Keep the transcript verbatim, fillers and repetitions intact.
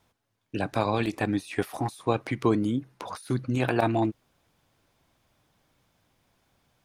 La parole est à Monsieur François Pupponi, pour soutenir l'amendement.